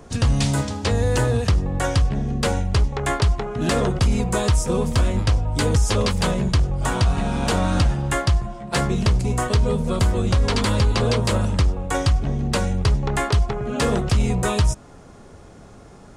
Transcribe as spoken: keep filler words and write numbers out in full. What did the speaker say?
Low key but so fine, you're so fine. Ah, I be looking all over for you, my lover. Low key but